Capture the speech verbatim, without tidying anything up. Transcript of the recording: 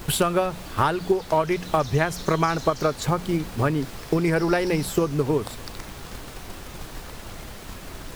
सँग हालको अडिट अभ्यास प्रमाणपत्र छ कि भनी उनीहरूलाई नै सोध्नुहोस्।